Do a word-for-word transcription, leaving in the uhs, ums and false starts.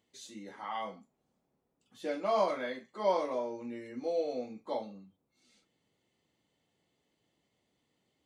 時候，神攞嚟各路你們共